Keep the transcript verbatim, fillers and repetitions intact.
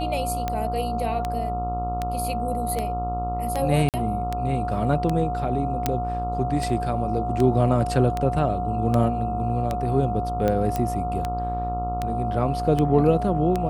नहीं सीखा कहीं जाकर किसी गुरु से, ऐसा हुआ नहीं क्या? नहीं नहीं गाना तो मैं खाली मतलब खुद ही सीखा, मतलब जो गाना अच्छा लगता था गुनगुना गुनगुनाते हुए बस वैसे ही सीख गया। लेकिन ड्रम्स का जो बोल रहा था वो